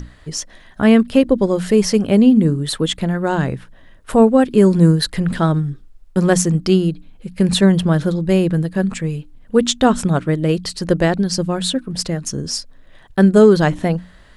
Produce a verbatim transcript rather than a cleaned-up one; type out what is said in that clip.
I am capable of facing any news which can arrive, for what ill news can come, unless indeed it concerns my little babe in the country, which doth not relate to the badness of our circumstances, and those, I think,